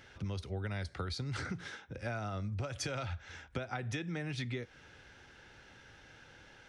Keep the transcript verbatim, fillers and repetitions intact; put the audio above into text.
the most organized person. um, but, uh, but I did manage to get